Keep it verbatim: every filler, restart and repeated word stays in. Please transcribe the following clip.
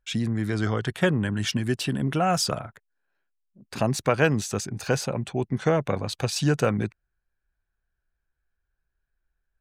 Schienen, wie wir sie heute kennen, nämlich Schneewittchen im Glassarg. Transparenz, das Interesse am toten Körper, was passiert damit?